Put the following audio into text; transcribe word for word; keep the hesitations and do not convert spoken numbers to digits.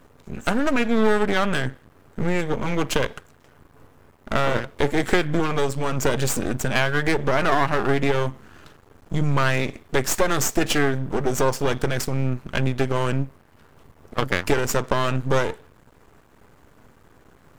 I don't know, maybe we're already on there. I mean, I'm gonna go check. Uh, it, it could be one of those ones that just, it's an aggregate, but I know iHeartRadio, you might, like, Steno Stitcher is also, like, the next one I need to go and okay. get us up on, but